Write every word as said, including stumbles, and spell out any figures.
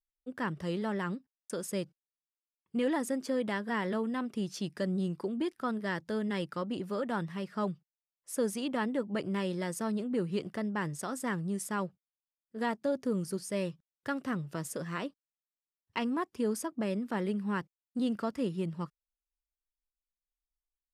cũng cảm thấy lo lắng, sợ sệt. Nếu là dân chơi đá gà lâu năm thì chỉ cần nhìn cũng biết con gà tơ này có bị vỡ đòn hay không. Sở dĩ đoán được bệnh này là do những biểu hiện căn bản rõ ràng như sau. Gà tơ thường rụt rè, căng thẳng và sợ hãi. Ánh mắt thiếu sắc bén và linh hoạt, nhìn có thể hiền hoặc